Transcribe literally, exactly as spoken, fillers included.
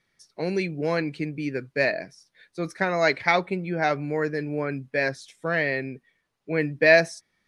only one can be the best. So it's kind of like, how can you have more than one best friend when best